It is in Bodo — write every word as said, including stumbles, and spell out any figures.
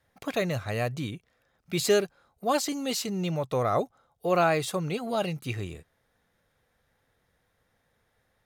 फोथायनो हाया दि बिसोर वाशिं मेसिननि मटराव अराय समनि वारेन्टि होयो!